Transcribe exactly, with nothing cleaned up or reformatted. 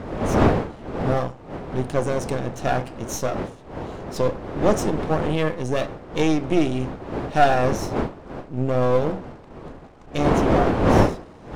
No, because then it's going to attack itself. So what's important here is that A B has no antibodies.